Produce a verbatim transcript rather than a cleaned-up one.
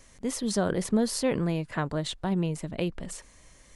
This result is most certainly accomplished by means of Apis.